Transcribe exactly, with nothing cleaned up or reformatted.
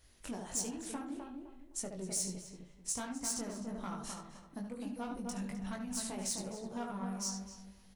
"Flirting, Fanny?" said Lucy, standing still in the path and looking up into her companion's face with all her eyes.